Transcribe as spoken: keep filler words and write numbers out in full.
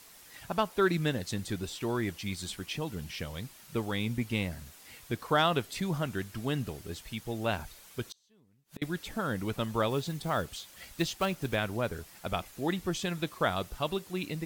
About thirty minutes into the story of Jesus for Children showing, the rain began. The crowd of two hundred dwindled as people left, but soon they returned with umbrellas and tarps. Despite the bad weather, about forty percent of the crowd publicly indicated